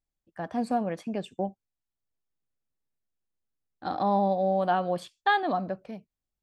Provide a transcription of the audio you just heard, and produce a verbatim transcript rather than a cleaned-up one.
그러니까 탄수화물을 챙겨주고. 어, 어, 어, 나 뭐 식단은 완벽해.